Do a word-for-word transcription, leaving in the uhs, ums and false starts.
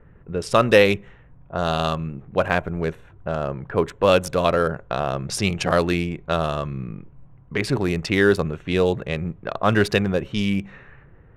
the Sunday, um, what happened with um, Coach Bud's daughter, um, seeing Charlie um, basically in tears on the field and understanding that he